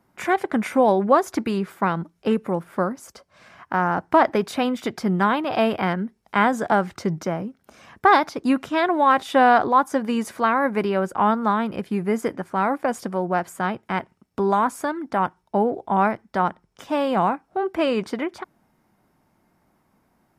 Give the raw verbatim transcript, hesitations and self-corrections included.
Traffic control was to be from April first, uh, but they changed it to nine a.m. as of today. But you can watch uh, lots of these flower videos online if you visit the Flower Festival website at blossom dot o r dot k r 홈페이지를 찾